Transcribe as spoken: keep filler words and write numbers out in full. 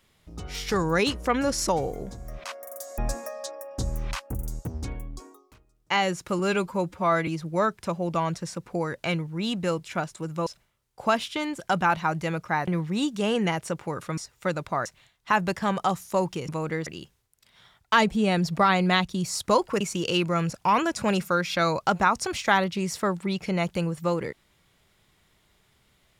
Straight from the soul. As political parties work to hold on to support and rebuild trust with voters, questions about how Democrats can regain that support from for the party have become a focus of voters. I P M's Brian Mackey spoke with Stacey Abrams on the twenty-first show about some strategies for reconnecting with voters.